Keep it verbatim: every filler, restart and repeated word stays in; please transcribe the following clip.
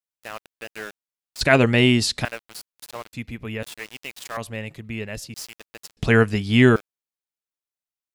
down defender. Skylar Mays kind of was telling a few people yesterday he thinks Charles Manning could be an S E C Defensive Player of the Year.